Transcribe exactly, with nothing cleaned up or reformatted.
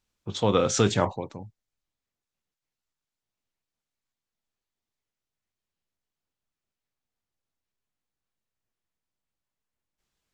不错的社交活动。